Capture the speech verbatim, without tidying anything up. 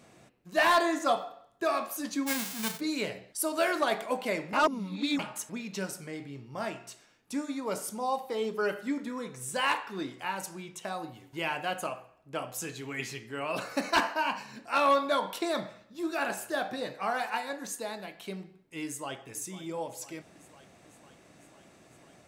That is a dumb situation to be in. So they're like, okay, we might, we just maybe might do you a small favor if you do exactly as we tell you. Yeah, that's a dumb situation, girl. Oh no, Kim, you gotta step in. All right, I understand that Kim is like the C E O of Skim.